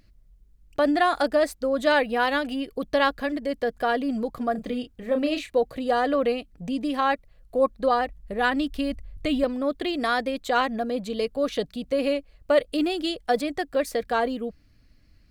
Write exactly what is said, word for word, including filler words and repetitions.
पंदरां अगस्त दो ज्हार ञारां गी उत्तराखंड दे तत्कालीन मुक्खमंत्री रमेश पोखरियाल होरें दीदीहाट, कोटद्वार, रानीखेत ते यमुनोत्री नांऽ दे चार नमें जि'ले घोशत कीते हे, पर इ'नें गी अजें तक्कर सरकारी रूप